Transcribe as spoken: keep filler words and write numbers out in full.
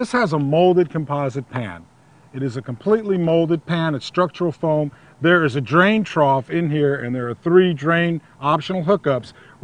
This has a molded composite pan. It is a completely molded pan. It's structural foam. There is a drain trough in here, and there are three drain optional hookups